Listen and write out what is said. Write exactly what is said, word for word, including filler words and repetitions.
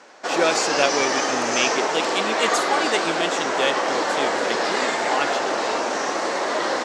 just so that way we can make it, like, and it's funny that you mentioned Deadpool too, I did watch it.